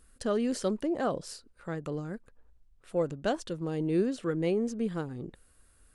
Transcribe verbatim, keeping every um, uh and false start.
tell you something else," cried the Lark, "for the best of my news remains behind."